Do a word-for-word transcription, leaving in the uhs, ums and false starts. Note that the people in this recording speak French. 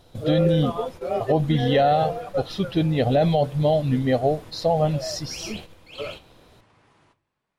Denis Robiliard pour soutenir l'amendement numéro cent vingt-six.